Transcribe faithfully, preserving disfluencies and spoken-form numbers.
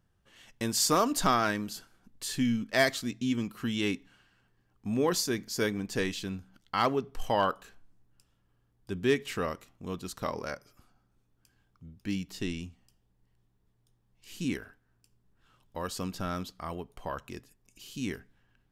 And sometimes to actually even create more seg segmentation, I would park the big truck, we'll just call that B T, here. Or sometimes I would park it here.